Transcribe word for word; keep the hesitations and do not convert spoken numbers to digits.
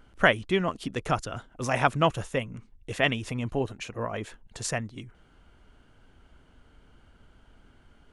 Pray do not keep the cutter, as I have not a thing, if anything important should arrive, to send you.